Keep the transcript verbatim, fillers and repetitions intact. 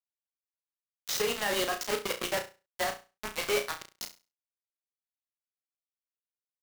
Sei nabigatzaile erabiltzaileak ere